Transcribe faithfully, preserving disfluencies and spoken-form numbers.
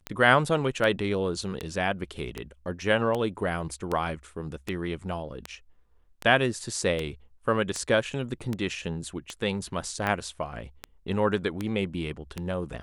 The grounds on which idealism is advocated are generally grounds derived from the theory of knowledge. That is to say, from a discussion of the conditions which things must satisfy in order that we may be able to know them.